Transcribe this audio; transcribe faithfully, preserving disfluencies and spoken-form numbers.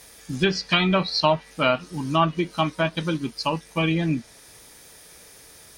This kind of software would not be compatible with South Korean